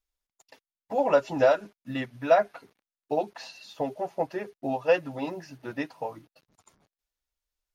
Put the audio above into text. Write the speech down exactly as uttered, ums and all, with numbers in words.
Pour la finale, les Blackhawks sont confrontés aux Red Wings de Détroit.